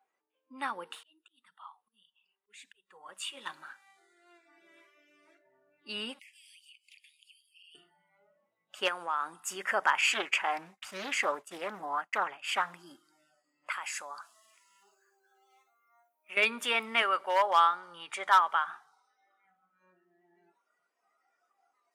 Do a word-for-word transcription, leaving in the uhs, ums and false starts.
那我天地的宝贝不是被夺去了吗？一刻也不能犹豫。天王即刻把侍臣皮首结魔召来商议。他说：人间那位国王你知道吧？